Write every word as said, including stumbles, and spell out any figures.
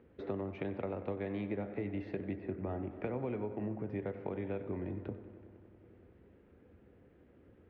Questo non c'entra la toga nigra e i disservizi urbani, però volevo comunque tirar fuori l'argomento.